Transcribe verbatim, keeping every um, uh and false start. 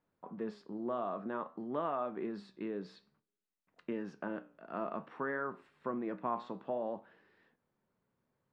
this love. Now, love is is is a, a prayer from the Apostle Paul